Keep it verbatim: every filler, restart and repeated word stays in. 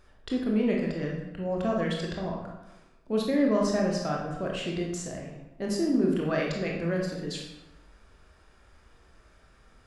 too communicative, to want others to talk, was very well satisfied with what she did say, and soon moved away to make the rest of his